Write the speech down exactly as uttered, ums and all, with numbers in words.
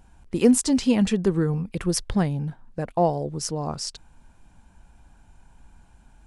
The instant he entered the room, it was plain that all was lost.